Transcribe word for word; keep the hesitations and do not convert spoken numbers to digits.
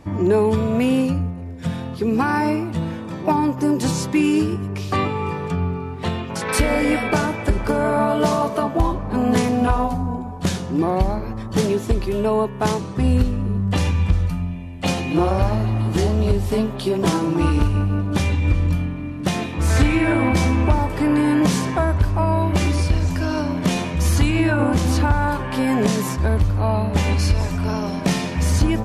know me, you might want them to speak, to tell you about the girl or the woman they know more than you think you know about me, more than you think you know me. See you walking in circles, see you talking in circles.